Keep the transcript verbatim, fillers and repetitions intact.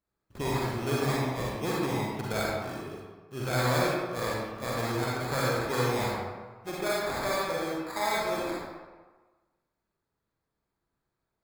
People living or looking to backfill. Is that right? Or, or do we have to kind of go on? But that's